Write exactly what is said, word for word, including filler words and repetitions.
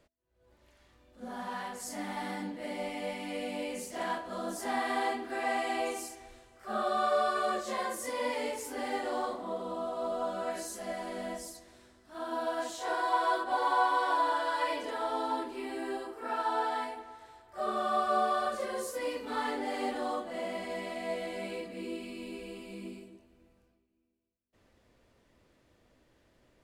Blacks and bays, dapples and grays, coach and six little horses. Hush-a-bye, don't you cry, go to sleep, my little baby.